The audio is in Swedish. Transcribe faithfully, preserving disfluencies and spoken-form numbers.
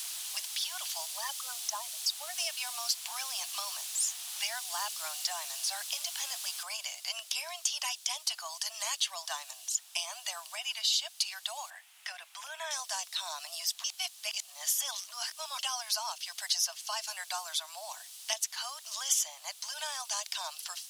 With beautiful lab-grown diamonds worthy of your most brilliant moments. Their lab-grown diamonds are independently graded and guaranteed identical to natural diamonds. And they're ready to ship to your door. Go to Blue Nile dot com and use dollars off your purchase of five hundred dollars or more. That's code LISTEN at Blue Nile dot com for